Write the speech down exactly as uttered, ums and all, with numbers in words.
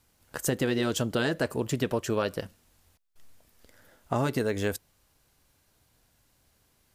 chcete vedieť, o čom to je, tak určite počúvajte. Ahojte, takže